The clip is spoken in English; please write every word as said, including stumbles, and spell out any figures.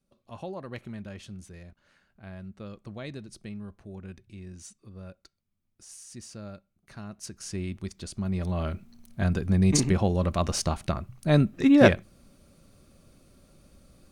a whole lot of recommendations there. And the, the way that it's been reported is that CISA can't succeed with just money alone, and that there needs mm-hmm. to be a whole lot of other stuff done. And yeah. yeah.